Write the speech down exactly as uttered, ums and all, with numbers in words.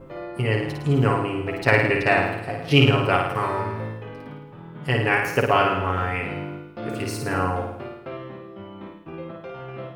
and email me, mctaggartattack at gmail dot com. And that's the bottom line if you smell